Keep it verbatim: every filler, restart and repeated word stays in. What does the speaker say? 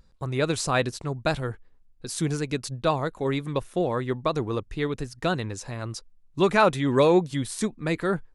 On the other side, it's no better. As soon as it gets dark, or even before, your brother will appear with his gun in his hands. Look out, you rogue, you soup maker!